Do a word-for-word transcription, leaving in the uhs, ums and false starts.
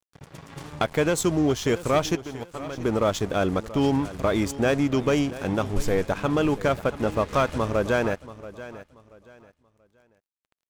أكد سمو الشيخ راشد بن محمد بن راشد آل مكتوم رئيس نادي دبي أنه سيتحمل كافة نفقات مهرجان